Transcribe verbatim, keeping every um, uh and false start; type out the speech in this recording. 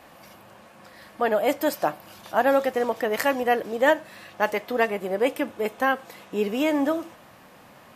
Bueno, esto está. Ahora lo que tenemos que dejar, mirar, mirar la textura que tiene. ¿Veis que está hirviendo?